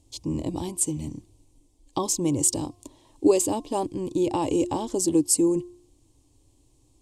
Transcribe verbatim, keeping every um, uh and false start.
im Einzelnen. Außenminister: U S A planten I A E A-Resolution